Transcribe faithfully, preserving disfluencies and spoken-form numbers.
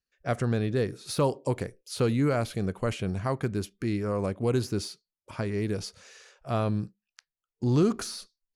after many days. So, okay. So you asking the question, how could this be? Or like, what is this hiatus? Um, Luke's